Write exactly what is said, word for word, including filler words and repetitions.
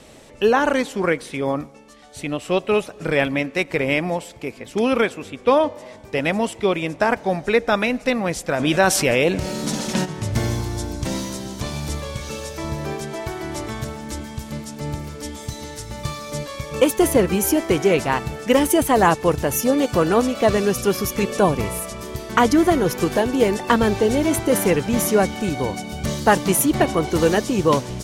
La resurrección, si nosotros realmente creemos que Jesús resucitó, tenemos que orientar completamente nuestra vida hacia Él. Este servicio te llega gracias a la aportación económica de nuestros suscriptores. Ayúdanos tú también a mantener este servicio activo. Participa con tu donativo